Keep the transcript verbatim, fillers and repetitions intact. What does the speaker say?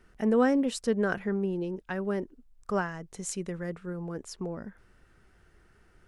And though I understood not her meaning, I went glad to see the red room once more.